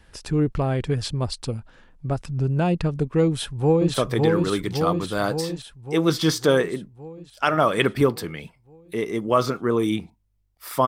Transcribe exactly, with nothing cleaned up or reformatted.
to reply to his master. But the Knight of the Grove's voice... I thought they voice, did a really good voice, job with that. Voice, voice, it was just, uh, it, I don't know, it appealed to me. It, it wasn't really fun